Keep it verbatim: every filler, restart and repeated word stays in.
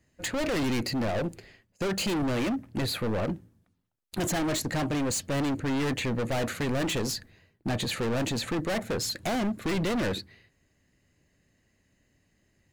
Twitter, you need to know, thirteen million dollars is for one. That's how much the company was spending per year to provide free lunches, not just free lunches, free breakfasts, and free dinners.